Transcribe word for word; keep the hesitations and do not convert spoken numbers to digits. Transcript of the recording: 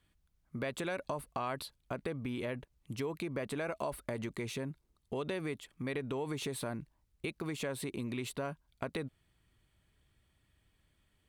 Bachelor of arts ਅਤੇ B Ed ਜੋ ਕਿ ਬੈਚਲਰ ਆਫ਼ ਐਜੂਕੇਸ਼ਨ, ਉਹਦੇ ਵਿੱਚ ਮੇਰੇ ਦੋ ਵਿਸ਼ੇ ਸਨ। ਇੱਕ ਵਿਸ਼ਾ ਸੀ ਇੰਗਲਿਸ਼ ਦਾ ਅਤੇ